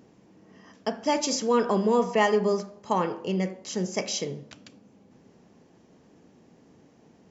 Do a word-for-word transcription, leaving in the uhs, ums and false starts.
a pledge is one or more valuable pawn in a transaction